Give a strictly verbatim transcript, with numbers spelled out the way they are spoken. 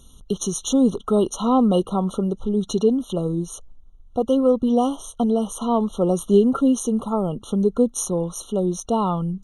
It is true that great harm may come from the polluted inflows, but they will be less and less harmful as the increasing current from the good source flows down.